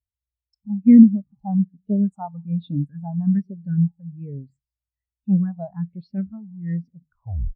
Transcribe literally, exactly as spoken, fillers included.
We're here to help the county fulfill its obligations, as our members have done for years. However, after several years of